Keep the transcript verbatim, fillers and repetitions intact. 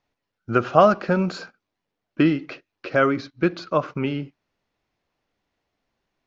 The falcon's beak carries bits of me.